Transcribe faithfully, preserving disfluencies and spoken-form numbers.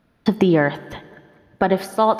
of the earth. But if salt